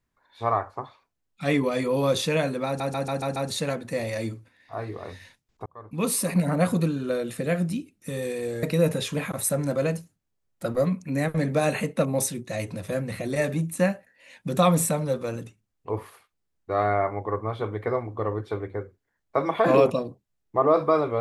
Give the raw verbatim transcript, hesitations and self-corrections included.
شرعك صح؟ ايوه ايوه، هو الشارع اللي بعد بعد بعد, بعد الشارع بتاعي، ايوه. ايوه ايوه، افتكرت. بص، احنا هناخد ال- الفراخ دي آه، كده تشويحة في سمنة بلدي. تمام، نعمل بقى الحتة المصري بتاعتنا، فاهم؟ نخليها بيتزا بطعم السمنة البلدي. اوف، ده ما جربناش قبل كده وما جربتش قبل كده. طب ما اه حلو. طبعا. مع الوقت بقى نبقى